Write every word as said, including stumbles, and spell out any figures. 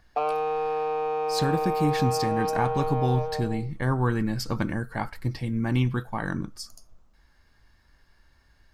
Certification standards applicable to the airworthiness of an aircraft contain many requirements.